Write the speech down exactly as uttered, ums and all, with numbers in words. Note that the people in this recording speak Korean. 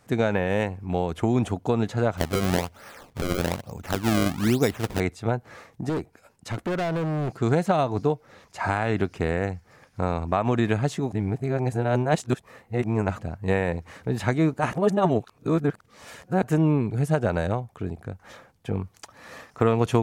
간에 뭐 좋은 조건을 찾아가든 뭐, 뭐 자기 이유가 있어서 가겠지만 이제 작별하는 그 회사하고도 잘 이렇게 어, 마무리를 하시고 대강에서는 아시도 얘기는 하다. 예, 자기가 뭐냐 뭐 같은 회사잖아요. 그러니까 좀 그런 거 좋.